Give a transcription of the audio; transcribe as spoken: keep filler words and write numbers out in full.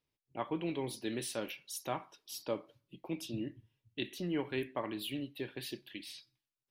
La redondance des messages start, stop et continue est ignorée par les unités réceptrices.